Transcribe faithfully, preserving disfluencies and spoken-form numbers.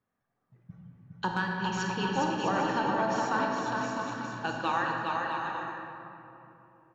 Among these people were a couple of disciples, a guard, a guard,